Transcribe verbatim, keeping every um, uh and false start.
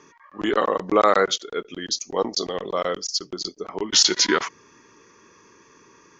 We are obliged at least once in our lives to visit the holy city of